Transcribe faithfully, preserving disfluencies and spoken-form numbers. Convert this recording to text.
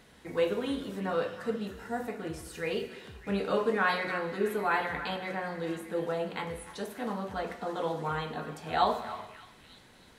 Wiggly, even though it could be perfectly straight. When you open your eye, you're going to lose the liner and you're going to lose the wing, and it's just going to look like a little line of a tail.